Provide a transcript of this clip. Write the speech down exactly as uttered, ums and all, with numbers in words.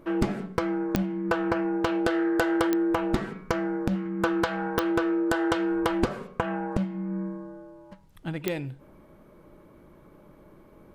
And again,